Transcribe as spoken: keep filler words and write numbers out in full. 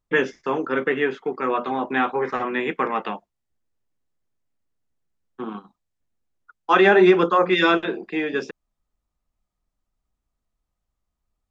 भेजता हूँ, घर पे ही उसको करवाता हूँ, अपने आंखों के सामने ही पढ़वाता हूँ। हम्म। और यार ये बताओ कि यार कि जैसे